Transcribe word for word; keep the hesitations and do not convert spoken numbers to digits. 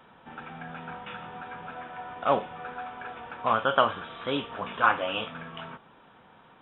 Oh. Oh, I thought that was a save point. God dang it.